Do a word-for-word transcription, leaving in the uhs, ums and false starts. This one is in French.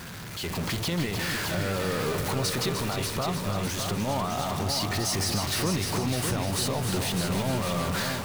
qui est compliqué, mais euh, comment se fait-il qu'on n'arrive pas euh, justement à recycler ces smartphones et comment faire en sorte de finalement